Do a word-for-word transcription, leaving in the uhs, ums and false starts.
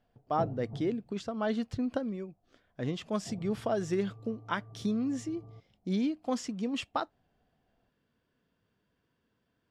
daquele custa mais de trinta mil. A gente conseguiu fazer com A quinze e conseguimos patentear